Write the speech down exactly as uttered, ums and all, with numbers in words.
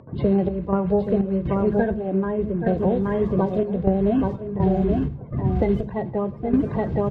opportunity by walking with incredibly amazing people, amazing like Linda Burney, like Linda Burney, Senator Pat Dodson, Pat Dodson.